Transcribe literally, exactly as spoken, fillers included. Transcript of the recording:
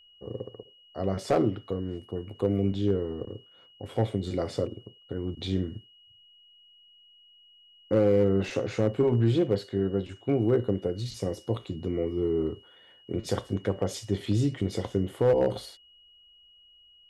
à la salle, comme, comme, comme on dit euh, en France, on dit la salle, au gym. Euh, je, je suis un peu obligé parce que bah, du coup, ouais, comme tu as dit, c'est un sport qui te demande euh, une certaine capacité physique, une certaine force.